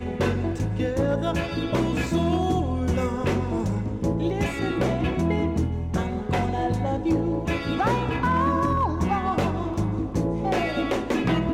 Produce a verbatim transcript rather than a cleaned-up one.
Together, oh so long. Listen, baby, I'm gonna love you right on.